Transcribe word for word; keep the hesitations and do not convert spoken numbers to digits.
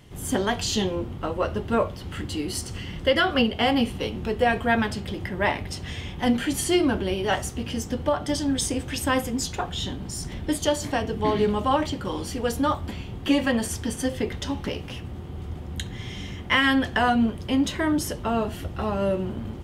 selection of what the poet produced, they don't mean anything, but they're grammatically correct. And presumably that's because the poet didn't receive precise instructions. It was just fed a volume of articles. He was not given a specific topic. And um, in terms of um,